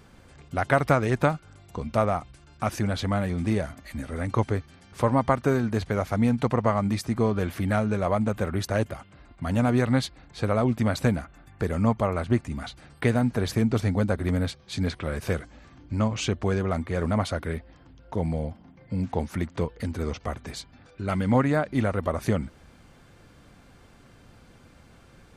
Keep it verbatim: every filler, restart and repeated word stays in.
La carta de ETA, contada hace una semana y un día en Herrera en COPE, forma parte del despedazamiento propagandístico del final de la banda terrorista ETA. Mañana viernes será la última escena, pero no para las víctimas. Quedan trescientos cincuenta crímenes sin esclarecer. No se puede blanquear una masacre como un conflicto entre dos partes. La memoria y la reparación.